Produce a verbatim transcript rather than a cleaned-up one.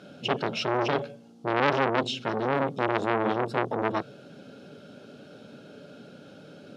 Czyta książek, może być świadomym i rozumiejącym obywatelem.